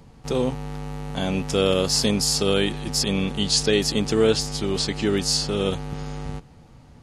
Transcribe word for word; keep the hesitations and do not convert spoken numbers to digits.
And uh, since uh, it's in each state's interest to secure its uh,